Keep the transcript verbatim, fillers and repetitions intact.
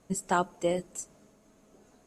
stop that